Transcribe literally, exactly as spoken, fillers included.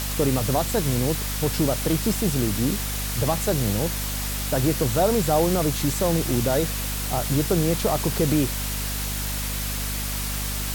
ktorý má dvadsať minút, počúva tritisíc ľudí, dvadsať minút, tak je to veľmi zaujímavý číselný údaj a je to niečo ako keby